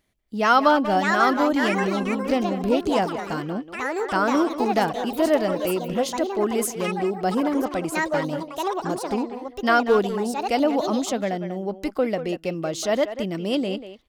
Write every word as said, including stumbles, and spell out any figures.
ಯಾವಾಗ ನಾಗೋರಿಯನ್ನು ರುದ್ರನು ಭೇಟಿಯಾಗುತ್ತಾನೋ, ತಾನೂ ಕೂಡ ಇತರರಂತೆ ಭ್ರಷ್ಟ ಪೊಲೀಸ್ ಎಂದು ಬಹಿರಂಗಪಡಿಸುತ್ತಾನೆ ಮತ್ತು ನಾಗೋರಿಯು ಕೆಲವು ಅಂಶಗಳನ್ನು ಒಪ್ಪಿಕೊಳ್ಳಬೇಕೆಂಬ ಷರತ್ತಿನ ಮೇಲೆ